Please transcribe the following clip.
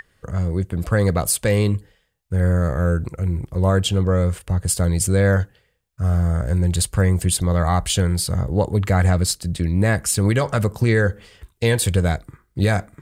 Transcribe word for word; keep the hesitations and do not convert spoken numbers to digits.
Uh, we've been praying about Spain. There are a, a large number of Pakistanis there. Uh, and then just praying through some other options. Uh, what would God have us to do next? And we don't have a clear answer to that yet.